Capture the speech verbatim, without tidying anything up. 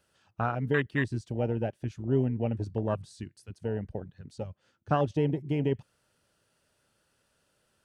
uh, I'm very curious as to whether that fish ruined one of his beloved suits. That's very important to him. So College Game Day, game day